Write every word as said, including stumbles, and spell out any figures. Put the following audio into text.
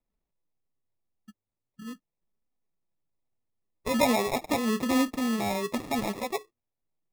إذن الأسهل من كده ممكن يتخن أسفل.